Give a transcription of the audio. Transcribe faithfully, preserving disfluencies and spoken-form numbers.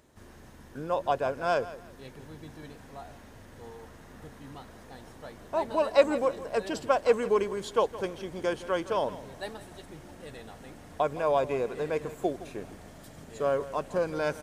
Not, I don't know. Yeah, because we've been doing it for like for a good few months, going straight. Oh, they well, everybody, just about everybody we've stopped thinks you can go straight on. They must have just been put in, I think. I've no idea, but they make a fortune. Yeah. So I'd turn left.